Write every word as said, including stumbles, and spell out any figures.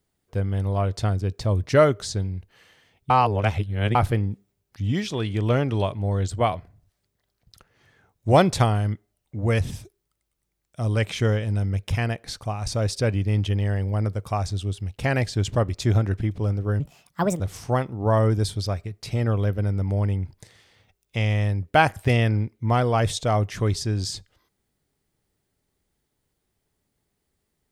them, and a lot of times they'd tell jokes and a lot of stuff, and usually you learned a lot more as well. One time with a lecturer in a mechanics class, I studied engineering. One of the classes was mechanics. There was probably two hundred people in the room. I was in the front row. This was like at ten or eleven in the morning. And back then, my lifestyle choices